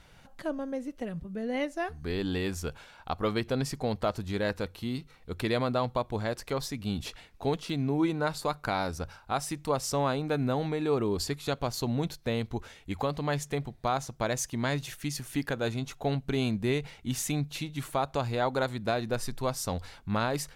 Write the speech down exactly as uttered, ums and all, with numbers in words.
Cama, mesa e trampo, beleza? Beleza. Aproveitando esse contato direto aqui, eu queria mandar um papo reto que é o seguinte: continue na sua casa. A situação ainda não melhorou. Sei que já passou muito tempo e quanto mais tempo passa, parece que mais difícil fica da gente compreender e sentir de fato a real gravidade da situação. Mas